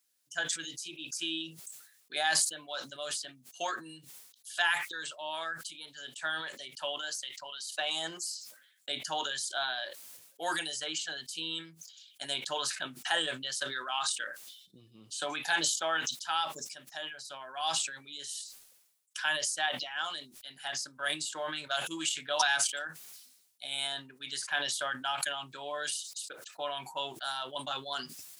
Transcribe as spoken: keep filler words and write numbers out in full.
touch with the T V T. We asked them what the most important factors are to get into the tournament. They told us. They told us fans. They told us uh, organization of the team, and they told us competitiveness of your roster. Mm-hmm. So we kind of started at the top with competitiveness of our roster, and we just kind of sat down and, and had some brainstorming about who we should go after. And we just kind of started knocking on doors, quote unquote, uh, one by one.